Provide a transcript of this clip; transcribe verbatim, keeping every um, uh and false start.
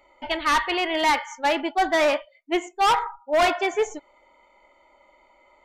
I can happily relax. Why? Because the risk of O H S is